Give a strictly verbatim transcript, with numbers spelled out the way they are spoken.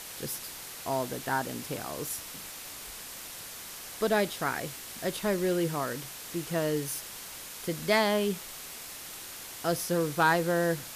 just all that that entails. But I try. I try really hard, because today, a survivor